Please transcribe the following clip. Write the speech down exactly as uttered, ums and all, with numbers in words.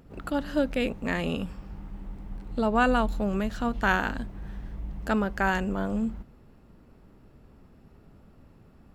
ก็เธอเก่งไงเราว่าเราคงไม่เข้าตากรรมการมั้ง